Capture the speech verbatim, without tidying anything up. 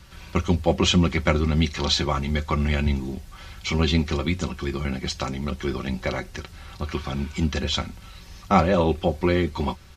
perquè un poble sembla que perd una mica la seva ànima quan no hi ha ningú. Són la gent que l'habiten el que li donen aquesta ànima, el que li donen caràcter, el que el fan interessant. Ara, el poble com a